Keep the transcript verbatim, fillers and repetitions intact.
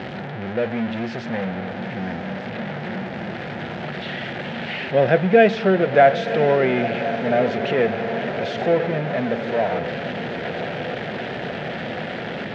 We love you in Jesus' name. Amen. Well, have you guys heard of that story when I was a kid? The scorpion and the frog.